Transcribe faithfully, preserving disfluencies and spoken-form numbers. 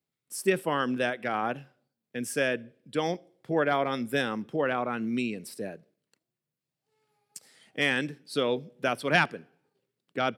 stiff-armed that God and said, don't pour it out on them, pour it out on me instead. And so that's what happened. God